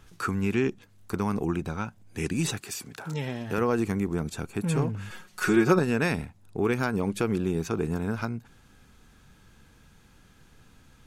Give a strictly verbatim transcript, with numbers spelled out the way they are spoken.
금리를 그동안 올리다가 내리기 시작했습니다. 예. 여러 가지 경기 부양착했죠. 음. 그래서 내년에 올해 한 영 점 일이에서 내년에는 한